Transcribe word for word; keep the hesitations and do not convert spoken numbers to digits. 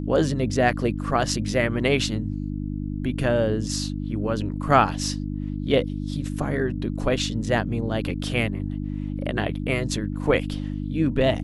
wasn't exactly cross-examination because he wasn't cross. Yet he fired the questions at me like a cannon, and I answered quick, "You bet."